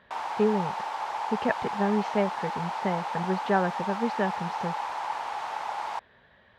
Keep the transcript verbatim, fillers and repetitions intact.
Feeling it, he kept it very sacred and safe and was jealous of every circumstance.